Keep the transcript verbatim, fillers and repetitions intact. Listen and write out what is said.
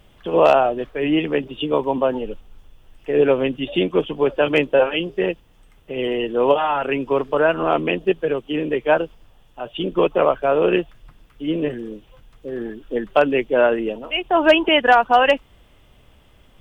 esto a despedir veinticinco compañeros, que de los veinticinco supuestamente a veinte eh, lo va a reincorporar nuevamente, pero quieren dejar a cinco trabajadores sin el, el, el pan de cada día, ¿no? De estos veinte trabajadores